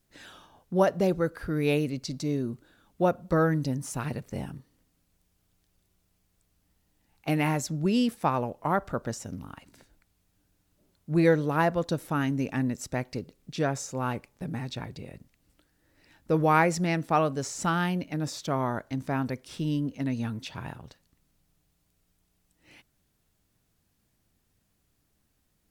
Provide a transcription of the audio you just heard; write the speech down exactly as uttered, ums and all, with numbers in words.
what they were created to do, what burned inside of them. And as we follow our purpose in life, we are liable to find the unexpected, just like the Magi did. The wise man followed the sign in a star and found a king in a young child.